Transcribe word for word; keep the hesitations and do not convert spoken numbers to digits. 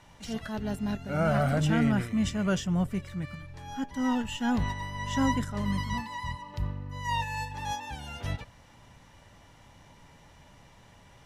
قبل از مرگ برم. چند وقت میشه با شما فکر میکنم، حتی شو شو خواب میکنم.